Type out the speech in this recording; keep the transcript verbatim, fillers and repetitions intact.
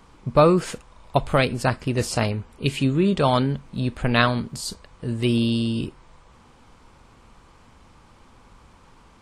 both operate exactly the same. If you read on, you pronounce the